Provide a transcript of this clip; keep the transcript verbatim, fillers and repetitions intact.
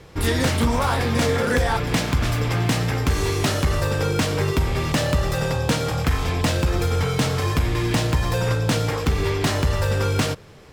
Интеллектуальный рэп.